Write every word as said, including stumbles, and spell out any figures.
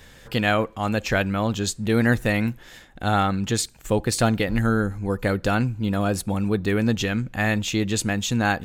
working out on the treadmill, just doing her thing, um, just focused on getting her workout done, you know, as one would do in the gym. And she had just mentioned that